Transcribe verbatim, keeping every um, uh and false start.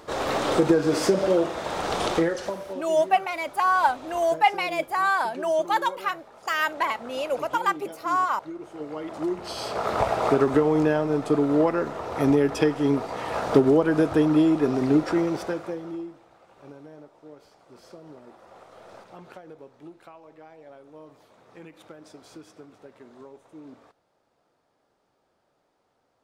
But there's a simple air pump. หนูเป็นแมเนเจอร์หนูเป็นแมเนเจอร์หนูก็ต้องทำตามแบบนี้หนูก็ต้องรับผิดชอบ Beautiful white roots that are going down into the water and they're taking the water that they need and the nutrients that they need and then of course the sunlight. I'm kind of a blue collar guy and I love inexpensive systems that can grow food.